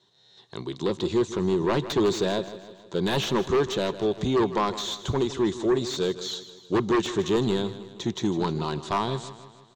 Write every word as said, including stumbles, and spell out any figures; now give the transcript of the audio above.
And we'd love to hear from you. Write to us at the National Prayer Chapel, P O Box twenty-three forty-six, Woodbridge, Virginia, two two one nine five.